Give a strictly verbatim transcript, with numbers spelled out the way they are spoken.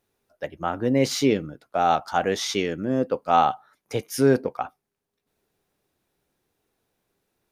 ったり、マグネシウムとかカルシウムとか鉄とか